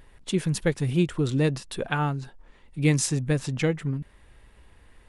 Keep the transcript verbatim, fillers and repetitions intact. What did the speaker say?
Chief Inspector Heat was led to add against his better judgment.